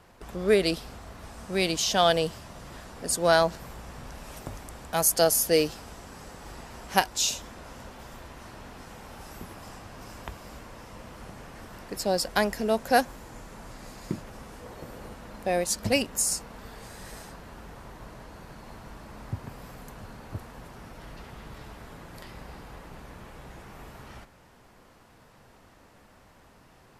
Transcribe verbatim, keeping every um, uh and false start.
really, really shiny as well, as does the hatch. Good size anchor locker, various cleats.